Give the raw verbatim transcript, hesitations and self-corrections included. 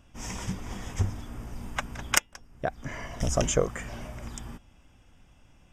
Yeah, that's on choke.